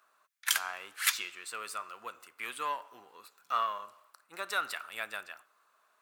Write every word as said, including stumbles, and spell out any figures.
来解决社会上的问题。比如说我呃，应该这样讲，应该这样讲，